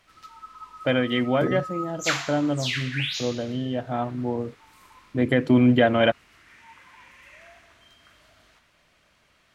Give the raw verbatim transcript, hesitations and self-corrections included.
Pero ya igual ya seguían arrastrando los mismos problemillas ambos, de que tú ya no eras